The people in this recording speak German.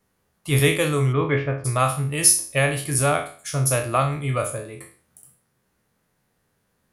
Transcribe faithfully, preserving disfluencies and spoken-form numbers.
Die Regelung logischer zu machen ist, ehrlich gesagt, schon seit langem überfällig.